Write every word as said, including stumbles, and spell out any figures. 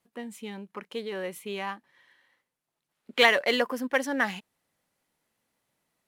atención porque yo decía, claro, el loco es un personaje